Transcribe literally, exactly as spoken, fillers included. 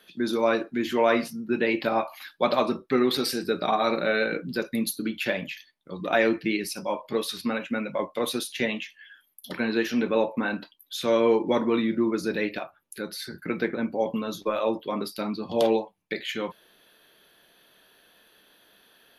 visualize, visualize the data, what are the processes that are uh, that needs to be changed. You know, the IoT is about process management, about process change, organization development. So what will you do with the data? That's critically important as well to understand the whole picture.